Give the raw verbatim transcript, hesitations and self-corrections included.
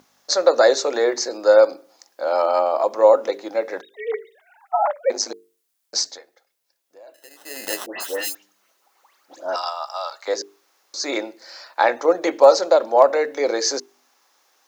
percent of the isolates in the uh, abroad, like United States, are penicillin resistant. They are penicillin resistant uh, uh, cases seen, and twenty percent are moderately resistant